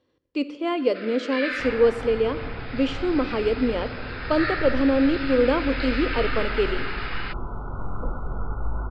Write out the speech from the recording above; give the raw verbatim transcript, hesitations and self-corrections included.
तिथल्या यज्ञशाळेत सुरू असलेल्या विष्णू महायज्ञात पंतप्रधानांनी पूर्णाहुतीही अर्पण केली.